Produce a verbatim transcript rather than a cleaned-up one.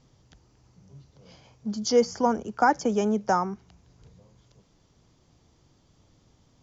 диджей слон и катя я не дам